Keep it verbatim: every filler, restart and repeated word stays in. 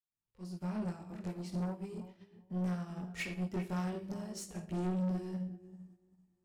pozwala organizmowi na przewidywalny, stabilny